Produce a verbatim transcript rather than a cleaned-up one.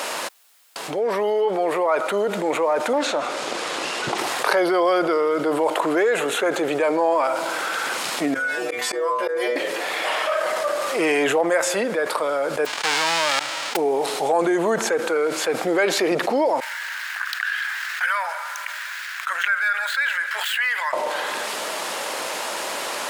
Bonjour, bonjour à toutes, bonjour à tous. Très heureux de, de vous retrouver. Je vous souhaite évidemment une, une excellente année. Et je vous remercie d'être présent au rendez-vous de cette, de cette nouvelle série de cours. Alors, comme je l'avais annoncé, je vais poursuivre